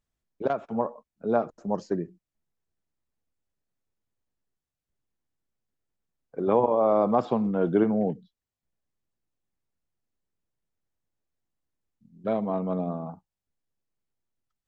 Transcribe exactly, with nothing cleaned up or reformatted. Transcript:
لا في مر... لا في مارسيليا. اللي هو ماسون جرين وود. لا ما ما انا